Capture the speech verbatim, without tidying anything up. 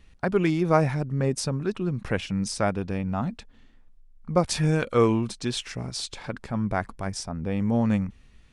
I believe I had made some little impression Saturday night, but her old distrust had come back by Sunday morning.